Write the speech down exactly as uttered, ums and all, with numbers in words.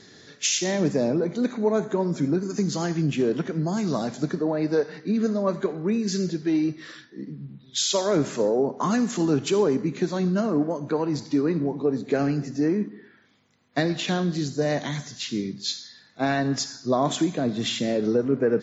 Share with them, look, look at what I've gone through, look at the things I've endured, look at my life, look at the way that even though I've got reason to be sorrowful, I'm full of joy because I know what God is doing, what God is going to do. And he challenges their attitudes. And last week I just shared a little bit of